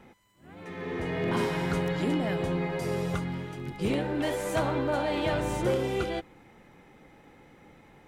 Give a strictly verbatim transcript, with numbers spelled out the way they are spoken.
You know, give me some of your sweet